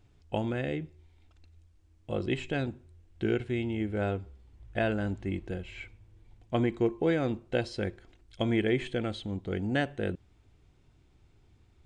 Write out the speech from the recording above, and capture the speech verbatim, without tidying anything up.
amely az Isten törvényével ellentétes. Amikor olyan teszek, amire Isten azt mondta, hogy ne tedd,